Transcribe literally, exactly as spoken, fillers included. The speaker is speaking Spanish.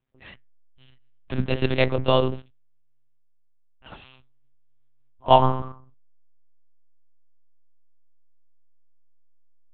Desde con todo. Oh.